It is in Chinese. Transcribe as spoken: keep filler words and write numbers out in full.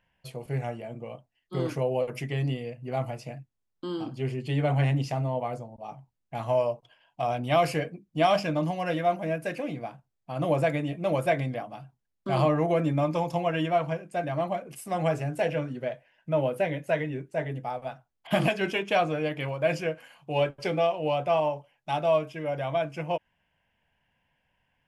求非常严格，就是嗯说我只给你一万块钱啊，嗯就是这一万块钱你想怎么玩怎么玩。然后呃，你要是你要是能通过这一万块钱再挣一万啊，那我再给你，那我再给你两万。然后嗯如果你能通通过这一万块再两万块四万块钱再挣一倍，那我再给再给你再给你八万。那就这这样子也给我，但是我挣到我到拿到这个两万之后。